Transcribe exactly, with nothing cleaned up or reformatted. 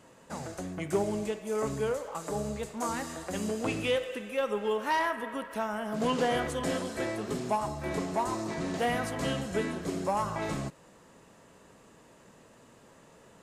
You go and get your girl, I'll go and get mine, and when we get together we'll have a good time. We'll dance a little bit to the bop, to the bop, dance a little bit to the bop.